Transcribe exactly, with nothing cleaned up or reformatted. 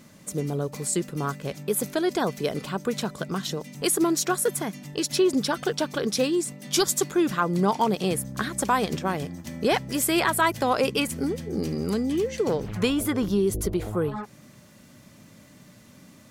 in my local supermarket. It's a Philadelphia and Cadbury chocolate mashup. It's a monstrosity. It's cheese and chocolate, chocolate and cheese. Just to prove how not on it is, I had to buy it and try it. Yep, you see, as I thought, it is mm, unusual. These are the years to be free.